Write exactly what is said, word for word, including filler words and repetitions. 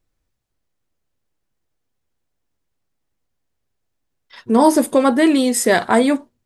Nossa, ficou uma delícia. Aí eu